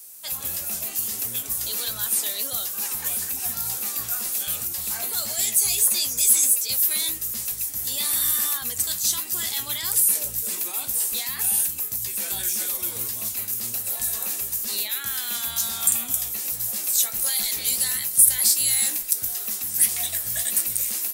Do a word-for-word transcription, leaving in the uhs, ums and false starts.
It wouldn't last very long. But we're tasting. This is different. Yum! It's got chocolate and what else? Yes. Yum! Chocolate and nougat and pistachio.